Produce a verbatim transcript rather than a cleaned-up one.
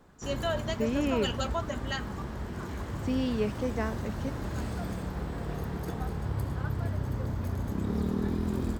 Siento ahorita que estás con Sí, el cuerpo temblando. sí, es que ya, es que